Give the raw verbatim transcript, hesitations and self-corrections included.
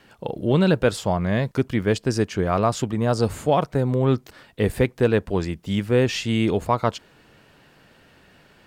Unele persoane, cât privește zeciuiala, subliniază foarte mult efectele pozitive și o fac